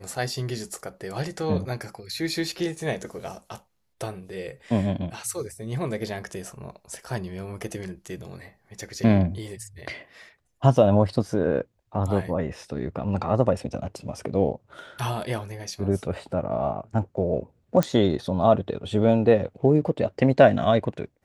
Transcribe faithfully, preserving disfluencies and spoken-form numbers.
最新技術使って割とうん。なんかこう収集しきれてないところがあったんで、うんうんあ、そうですね。日本だけじゃなくて、その世界に目を向けてみるっていうのもね、めちゃくちゃいい、うん。うん。いいですね。あとはね、もう一つアドはい。バイスというか、なんかアドバイスみたいになってますけど、あ、いや、お願いします。するとしたら、なんかこう、もし、そのある程度自分でこういうことやってみたいな、ああいうこと